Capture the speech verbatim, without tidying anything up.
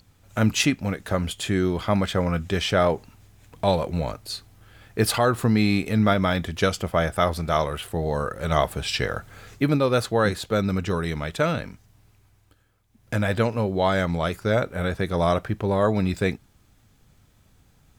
I'm cheap when it comes to how much I want to dish out all at once. It's hard for me in my mind to justify one thousand dollars for an office chair, even though that's where I spend the majority of my time. And I don't know why I'm like that, and I think a lot of people are when you think,